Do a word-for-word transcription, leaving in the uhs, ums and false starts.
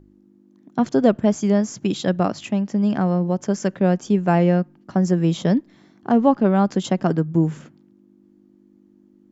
after the President's speech about strengthening our water security via conservation I walked around to check out the booth